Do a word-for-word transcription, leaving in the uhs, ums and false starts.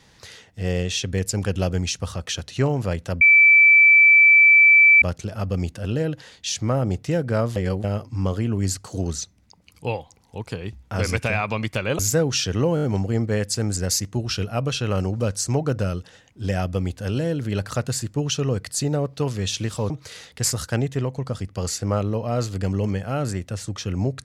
שבעצם גדלה במשפחה קשת יום, והייתה בת לאבא מתעלל. שמה האמיתי אגב היה מארי לואיז קרוז. או, אוקיי. באמת היה אבא מתעלל? זהו שלא, הם אומרים בעצם, זה הסיפור של אבא שלנו, הוא בעצמו גדל לאבא מתעלל, והיא לקחה את הסיפור שלו, הקצינה אותו והשליחה אותו. כשחקנית היא לא כל כך התפרסמה, לא אז וגם לא מאז, היא הייתה סוג של מוקצה.